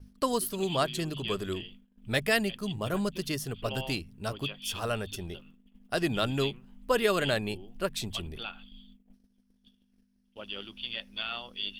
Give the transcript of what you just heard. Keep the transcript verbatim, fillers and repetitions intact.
కొత్త వస్తువు మార్చేందుకు బదులు మెకానిక్ మరమ్మతు చేసిన పద్ధతి నాకు చాలా నచ్చింది. అది నన్ను, పర్యావరణాన్ని రక్షించింది.